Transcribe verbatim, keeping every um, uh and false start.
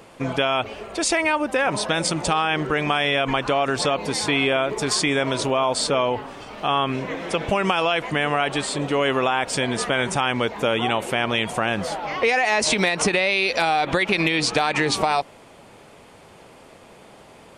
And uh, just hang out with them, spend some time, bring my uh, my daughters up to see uh, to see them as well. So um, it's a point in my life, man, where I just enjoy relaxing and spending time with uh, you know family and friends. I got to ask you, man. Today, uh, breaking news: Dodgers file.